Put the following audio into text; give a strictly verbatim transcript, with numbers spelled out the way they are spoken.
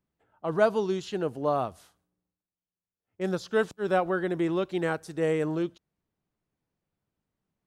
A revolution of love. In the scripture that we're going to be looking at today in Luke